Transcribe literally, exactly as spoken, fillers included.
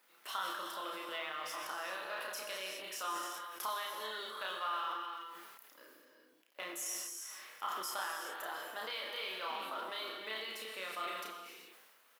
pannkontroller vibrerar och sånt här. Jag, jag kan tycka det liksom tar en ur själva ens atmosfär lite. Men det, det är jag för. Men, men det tycker jag bara inte